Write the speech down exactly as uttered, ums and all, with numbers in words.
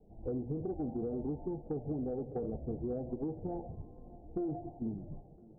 El Centro Cultural Ruso fue fundado por la sociedad rusa Pushkin.